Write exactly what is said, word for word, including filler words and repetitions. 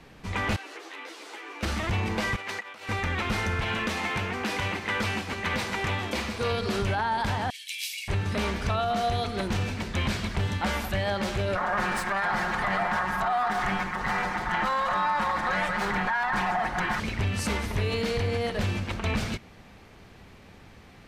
Good life came calling. I felt a girl smiling and falling. Oh, good life, so fading.